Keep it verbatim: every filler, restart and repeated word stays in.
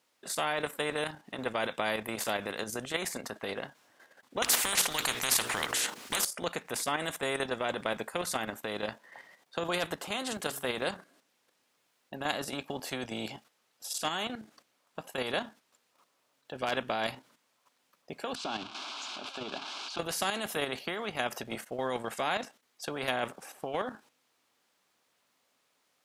side of theta and divide it by the side that is adjacent to theta. Let's first look at this approach. Let's look at the sine of theta divided by the cosine of theta. So we have the tangent of theta, and that is equal to the sine of theta divided by the cosine of theta. So the sine of theta here we have to be four over five. So we have four